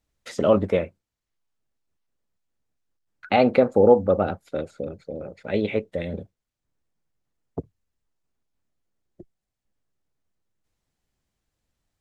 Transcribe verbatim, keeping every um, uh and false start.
في الاول بتاعي، ايا كان في اوروبا بقى، في في في, في اي حته يعني.